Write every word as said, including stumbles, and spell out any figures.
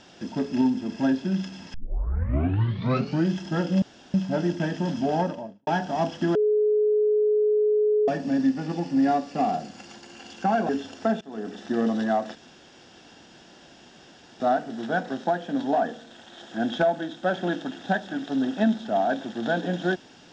Equip rooms or places. Draperies, curtains, heavy paper, board, or black obscure light may be visible from the outside. Skylight is especially obscured on the outside to prevent reflection of light, and shall be specially protected from the inside to prevent injury.